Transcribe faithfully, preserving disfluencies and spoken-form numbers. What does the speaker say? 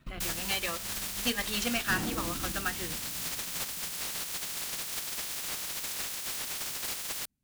แต่เดี๋ยวยังไงเดี๋ยวสิบนาทีใช่ไหมคะที่บอกว่าเขาจะมาถึง